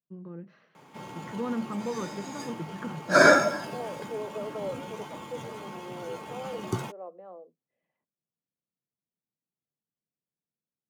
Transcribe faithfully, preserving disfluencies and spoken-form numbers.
그런 거를 어 그거는 방법을 어떻게 찾아볼 수 있을 것 같아요. 어 저 그래서 저도 바쁘신 분이 차라리 있으라면